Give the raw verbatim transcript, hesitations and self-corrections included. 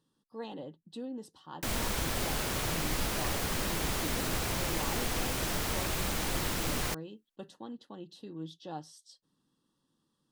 Granted, doing this podcast, but twenty twenty-two was just